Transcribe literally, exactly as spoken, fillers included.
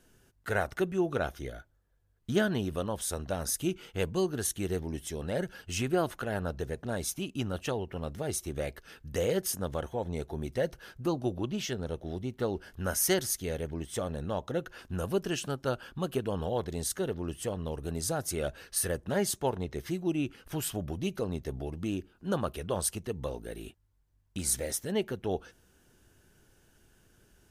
Кратка биография. Яне Иванов Сандански е български революционер, живял в края на деветнайсети и началото на двайсети век, деец на Върховния комитет, дългогодишен ръководител на Серския революционен окръг, на вътрешната Македоно-Одринска революционна организация, сред най-спорните фигури в освободителните борби на македонските българи. Известен е като